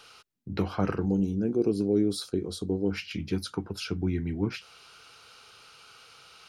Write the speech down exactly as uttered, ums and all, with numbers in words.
Do harmonijnego rozwoju swej osobowości dziecko potrzebuje miłości